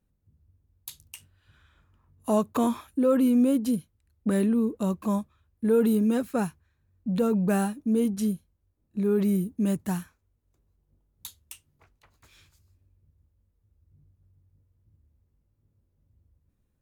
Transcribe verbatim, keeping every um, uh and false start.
ọ̀kan lórí méjì pẹ̀lú ọ̀kan lórí mẹ́fà dọ́gba méjì lórí mẹ́ta.